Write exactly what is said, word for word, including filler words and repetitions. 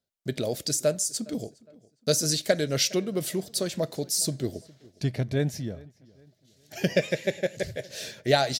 mit Laufdistanz zum Büro. Das heißt, also ich kann in einer Stunde mit dem Flugzeug mal kurz zum Büro. Dekadenz hier. Ja, ich,